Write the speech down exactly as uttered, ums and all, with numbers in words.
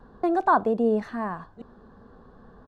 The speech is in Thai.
เจนก็ตอบดีๆค่ะ